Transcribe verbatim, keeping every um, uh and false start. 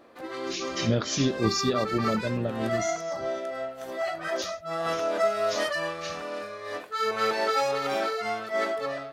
Merci aussi à vous, Madame la ministre.